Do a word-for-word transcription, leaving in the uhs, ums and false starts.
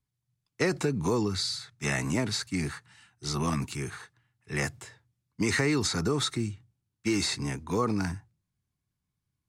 Это голос пионерских, звонких лет. Михаил Садовский, песня горна.